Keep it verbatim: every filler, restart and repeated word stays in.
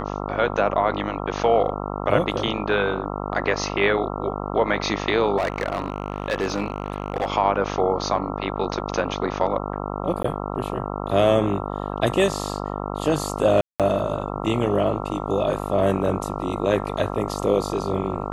heard that argument before, but okay. I'd be keen to, I guess, hear w- what makes you feel like um, it isn't, or harder for some people to potentially follow. Okay, for sure. Um, I guess just uh, being around people, I find them to be, like, I think Stoicism